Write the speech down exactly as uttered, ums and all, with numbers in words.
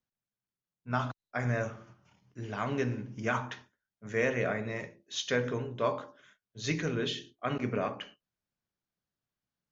Nach einer langen Jagd wäre eine Stärkung doch sicherlich angebracht.